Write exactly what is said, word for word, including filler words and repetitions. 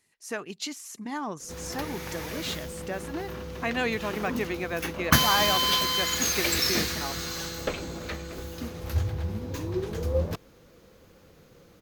So it just smells so delicious, doesn't it? I know you're talking about giving it as a gift. I also suggest just giving it to yourself.